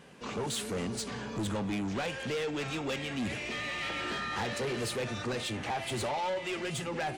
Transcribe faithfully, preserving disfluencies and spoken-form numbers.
close friends who's going to be right there with you when you need them. I tell you, this record collection captures all the original rap